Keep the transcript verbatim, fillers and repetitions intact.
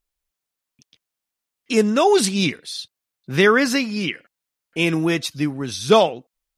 In those years, there is a year in which the result